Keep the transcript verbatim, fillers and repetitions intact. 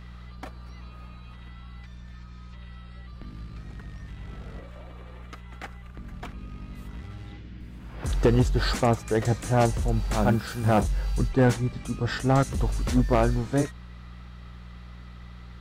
Der nächste Spaß, der Perlen vom Punchen hat und der redet über Schlag, doch überall nur weg.